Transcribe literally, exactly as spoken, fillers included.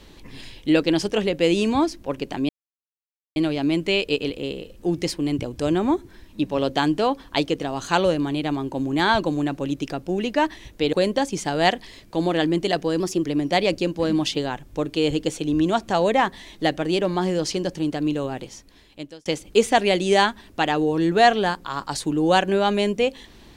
Lo que nosotros le pedimos, porque también obviamente el, el U T E es un ente autónomo y por lo tanto hay que trabajarlo de manera mancomunada como una política pública, pero cuentas y saber cómo realmente la podemos implementar y a quién podemos llegar, porque desde que se eliminó hasta ahora la perdieron más de doscientos treinta mil hogares. Entonces esa realidad, para volverla a, a su lugar nuevamente,